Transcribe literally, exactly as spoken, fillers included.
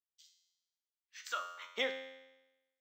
So, here's